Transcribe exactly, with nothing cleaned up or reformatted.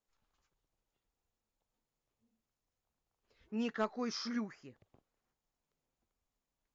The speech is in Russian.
Никакой шлюхи.